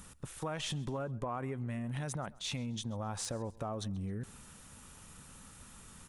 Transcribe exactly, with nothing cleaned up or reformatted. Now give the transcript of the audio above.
The flesh and blood body of man has not changed in the last several thousand years.